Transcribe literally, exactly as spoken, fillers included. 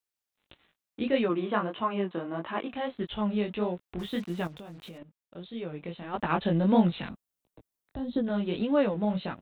一个有理想的创业者呢，他一开始创业就不是只想赚钱，而是有一个想要达成的梦想。但是呢，也因为有梦想，